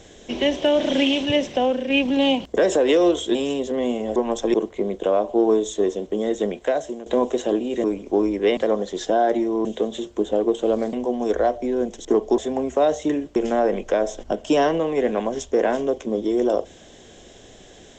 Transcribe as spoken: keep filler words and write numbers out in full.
Está horrible, está horrible. Gracias a Dios, sí, me no salí porque mi trabajo es, se desempeña desde mi casa y no tengo que salir. Voy, voy de lo necesario, entonces pues algo solamente tengo muy rápido, entonces procuro ser muy fácil, ir nada de mi casa. Aquí ando, miren, nomás esperando a que me llegue la...